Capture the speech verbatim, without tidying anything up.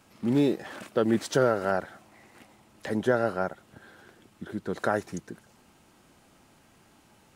Миний одоо мэдж байгаагаар таньж байгаагаар ихэд бол гайд хийдэг.